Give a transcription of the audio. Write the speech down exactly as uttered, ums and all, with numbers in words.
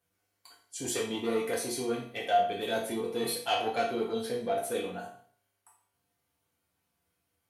Zuzenbidea ikasi zuen eta bederatzi urtez abokatu egon zen Bartzelonan.